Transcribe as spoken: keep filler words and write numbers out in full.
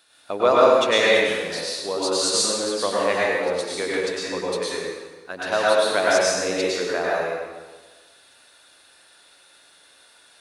A welcome change in this was a summons from headquarters to go to Timbuktu and help suppress the native rebellion.